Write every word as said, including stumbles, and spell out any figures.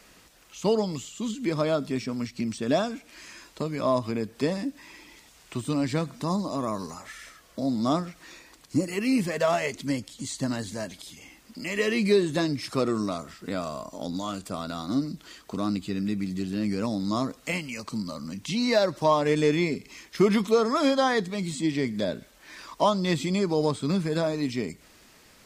sorumsuz bir hayat yaşamış kimseler tabii ahirette tutunacak dal ararlar. Onlar neleri feda etmek istemezler ki? Neleri gözden çıkarırlar? Ya Allah Teala'nın Kur'an-ı Kerim'de bildirdiğine göre onlar en yakınlarını, ciğerpareleri, çocuklarını feda etmek isteyecekler. Annesini, babasını feda edecek.